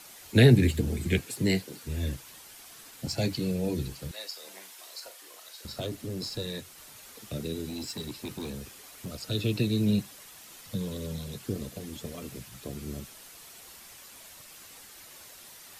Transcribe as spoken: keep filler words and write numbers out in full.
悩んでる人もいるんですね。そうですね。最近多いですよね。その、まあ、さっきの話の細菌性とかアレルギー性皮膚炎、まあ、最終的に、えー、今日のコンディションが悪くなると思います。